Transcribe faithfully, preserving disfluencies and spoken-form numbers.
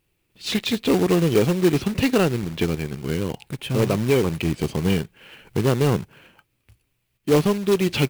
실질적으로는 여성들이 선택을 하는 문제가 되는 거예요. 그쵸. 남녀의 관계에 있어서는. 왜냐하면 여성들이 자기